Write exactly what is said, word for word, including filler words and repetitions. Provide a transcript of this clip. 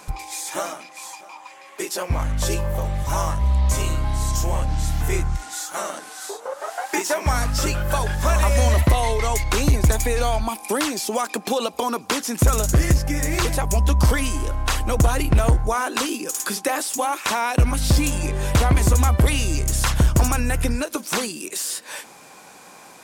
Huh? Bitch, I'm on G for hundreds, teens, twenties, fifties, hundreds. Bitch, I'm on G for hundreds. I want a photo Benz that fit all my friends, so I can pull up on a bitch and tell her, bitch, get in. Bitch, I want the crib. Nobody know where I live, cause that's why I hide on my shit. Diamonds on my wrist, on my neck another wrist.